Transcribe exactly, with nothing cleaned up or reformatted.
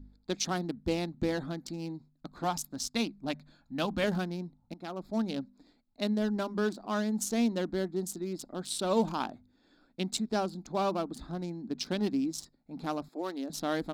they're trying to ban bear hunting across the state, like no bear hunting in California. And their numbers are insane. Their bear densities are so high. In two thousand twelve, I was hunting the Trinities in California. Sorry if I'm